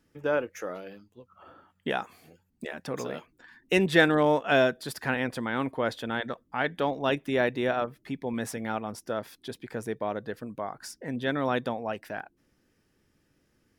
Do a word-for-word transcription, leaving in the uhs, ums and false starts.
Give that a try. Yeah, yeah, totally. So. In general, uh, just to kind of answer my own question, I don't, I don't like the idea of people missing out on stuff just because they bought a different box. In general, I don't like that.